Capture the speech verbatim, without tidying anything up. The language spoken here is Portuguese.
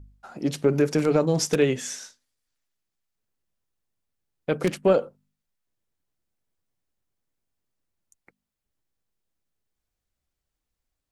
E, tipo, eu devo ter jogado uns três. É porque, tipo,